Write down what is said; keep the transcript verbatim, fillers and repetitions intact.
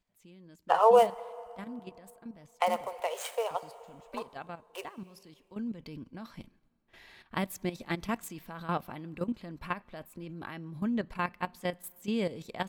erzählen es mir viele, dann geht das am besten. Es ist schon spät, aber da muss ich unbedingt noch hin. Als mich ein Taxifahrer auf einem dunklen Parkplatz neben einem Hundepark absetzt, sehe ich erst